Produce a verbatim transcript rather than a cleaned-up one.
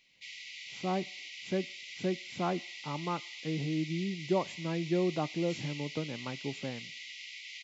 Side, six, six, Syed Ahmad Al-Hadi, George Nigel Douglas Hamilton and Michael Fam.